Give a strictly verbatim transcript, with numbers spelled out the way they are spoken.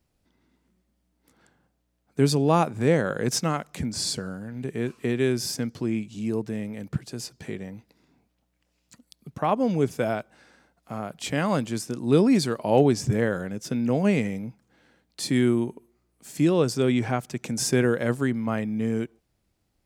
There's a lot there. It's not concerned. It, it is simply yielding and participating. The problem with that uh, challenge is that lilies are always there, and it's annoying to feel as though you have to consider every minute